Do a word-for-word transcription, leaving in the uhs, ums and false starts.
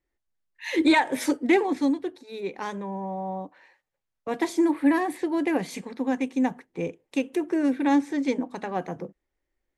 いや、そでもその時、あの、私のフランス語では仕事ができなくて、結局フランス人の方々と